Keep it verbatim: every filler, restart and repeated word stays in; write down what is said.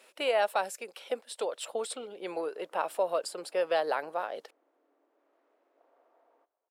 Det er faktisk en kæmpe stor trussel imod et parforhold, som skal være langvarigt.